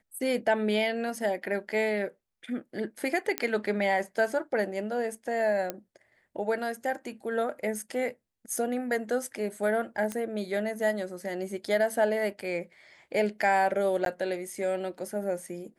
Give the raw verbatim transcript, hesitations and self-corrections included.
Sí, también, o sea, creo que, fíjate que lo que me está sorprendiendo de este, o bueno, de este artículo es que son inventos que fueron hace millones de años, o sea, ni siquiera sale de que el carro o la televisión o cosas así.